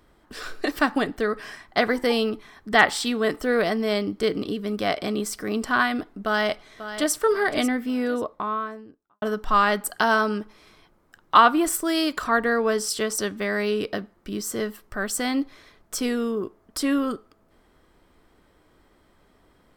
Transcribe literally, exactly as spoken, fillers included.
if I went through everything that she went through and then didn't even get any screen time. But, but just from her just, interview just, on a lot of the pods, um, obviously Carter was just a very abusive person to to